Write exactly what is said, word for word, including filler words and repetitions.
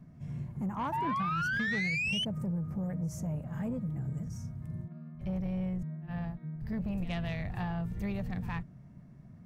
And oftentimes people will pick up the report and say, I didn't know this. It is a grouping together of three different factors.